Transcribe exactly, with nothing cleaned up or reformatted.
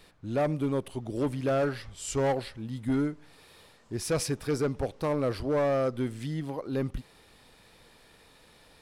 l'âme de notre gros village, Sorges, Ligueux. Et ça, c'est très important, la joie de vivre, l'implication.